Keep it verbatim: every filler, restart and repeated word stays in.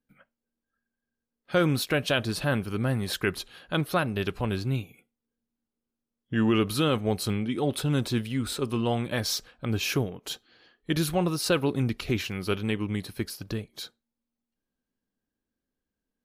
Holmes stretched out his hand for the manuscript and flattened it upon his knee. "You will observe, Watson, the alternative use of the long S and the short. It is one of the several indications that enabled me to fix the date."